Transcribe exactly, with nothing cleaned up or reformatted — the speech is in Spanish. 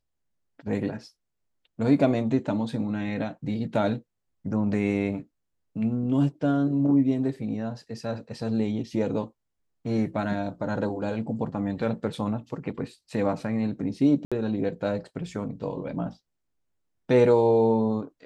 reglas. Lógicamente estamos en una era digital donde no están muy bien definidas esas, esas leyes, ¿cierto? Eh, para, para regular el comportamiento de las personas, porque pues se basan en el principio de la libertad de expresión y todo lo demás. Pero